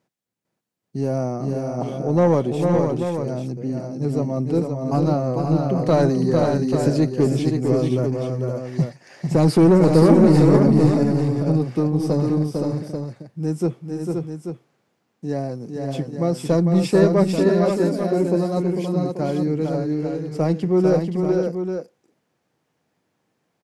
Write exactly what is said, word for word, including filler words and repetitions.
Ya, ya ona var işte, ona var işte yani, yani bir yani ne zamandır ana unuttum tarihi ya, kesecek beni şimdi vallahi. Sen söyleme tamam mı? Unuttuğumu sanırım sana. Nezo, nezo, nezo. Yani, yani çıkmaz. Yani, sen bir şeye bak, şeye bak, böyle falan atmıştın, tarihi öğren. Sanki böyle, sanki böyle, böyle